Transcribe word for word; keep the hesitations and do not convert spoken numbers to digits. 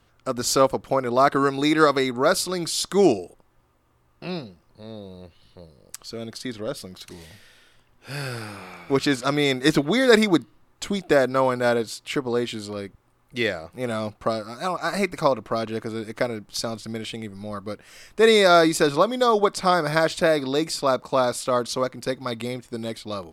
of the self-appointed locker room leader of a wrestling school. Mm. Mm-hmm. So N X T's wrestling school. Which is, I mean, it's weird that he would tweet that knowing that it's Triple H's, like, yeah, you know, pro- I, don't, I hate to call it a project because it, it kind of sounds diminishing even more. But then he uh, he says, let me know what time hashtag leg slap class starts so I can take my game to the next level.